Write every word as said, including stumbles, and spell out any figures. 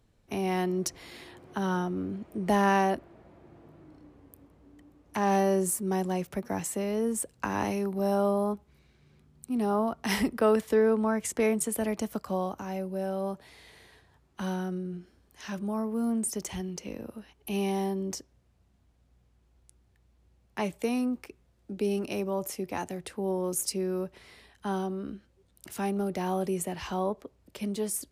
And um, that as my life progresses, I will, you know, go through more experiences that are difficult. I will um, have more wounds to tend to. And I think being able to gather tools to um, find modalities that help can just